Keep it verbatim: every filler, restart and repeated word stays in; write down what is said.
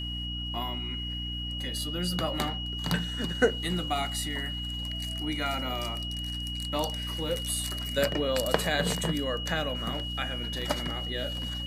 Um, okay, so there's the belt mount. In the box here, we got uh, belt clips that will attach to your paddle mount. I haven't taken them out yet.